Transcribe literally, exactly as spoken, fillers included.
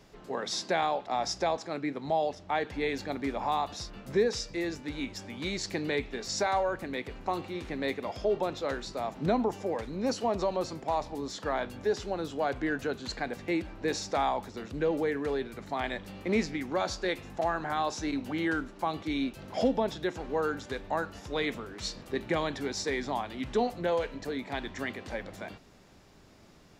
or a stout. Uh, stout's gonna be the malt, I P A is gonna be the hops. This is the yeast. The yeast can make this sour, can make it funky, can make it a whole bunch of other stuff. Number four, and this one's almost impossible to describe. This one is why beer judges kind of hate this style, because there's no way really to define it. It needs to be rustic, farmhousey, weird, funky, a whole bunch of different words that aren't flavors that go into a saison. And you don't know it until you kind of drink it type of thing.